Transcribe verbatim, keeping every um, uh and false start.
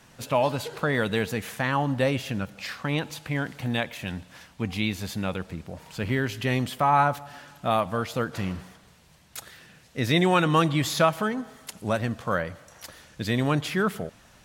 all this prayer, there's a foundation of transparent connection with Jesus and other people. So here's James five, uh, verse thirteen. Is anyone among you suffering? Let him pray. Is anyone cheerful?